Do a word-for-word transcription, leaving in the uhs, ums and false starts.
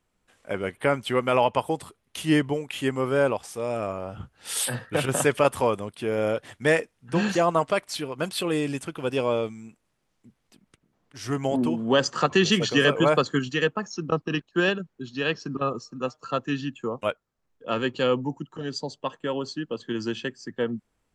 Eh ben, quand même, tu vois. Mais alors, par contre, qui est bon, qui est mauvais, alors ça, euh, je sais pas trop. Donc, euh, mais donc, il y a un impact sur, même sur les, les trucs, on va dire, euh, jeux mentaux. Ouais, On appelle stratégique, ça je comme dirais ça. plus, Ouais, parce que je dirais pas que c'est de l'intellectuel, je dirais que c'est de la, c'est de la stratégie, tu vois. ouais, Avec euh, beaucoup de connaissances par cœur aussi, parce que les échecs, c'est quand même